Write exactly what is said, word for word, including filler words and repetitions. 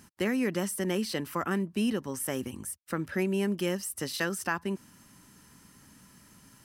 They're your destination for unbeatable savings, from premium gifts to show-stopping